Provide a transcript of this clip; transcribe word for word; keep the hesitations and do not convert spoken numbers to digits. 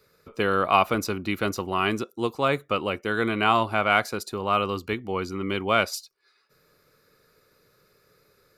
their offensive defensive lines look like, but like they're going to now have access to a lot of those big boys in the Midwest.